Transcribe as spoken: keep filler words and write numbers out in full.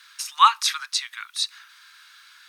Slots for the two goats.